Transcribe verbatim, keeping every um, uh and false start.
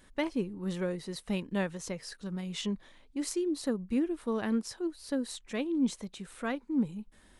"Betty," was Rose's faint, nervous exclamation, "you seem so beautiful and so, so strange that you frighten me."